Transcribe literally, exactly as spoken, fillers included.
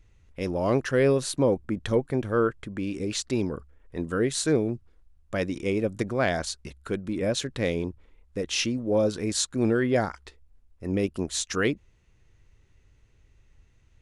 A long trail of smoke betokened her to be a steamer, and very soon, by the aid of the glass, it could be ascertained that she was a schooner yacht, and making straight